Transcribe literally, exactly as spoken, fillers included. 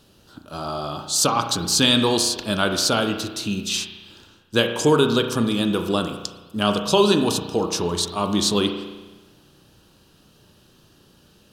uh, socks and sandals, and I decided to teach that chorded lick from the end of Lenny. Now, the clothing was a poor choice, obviously.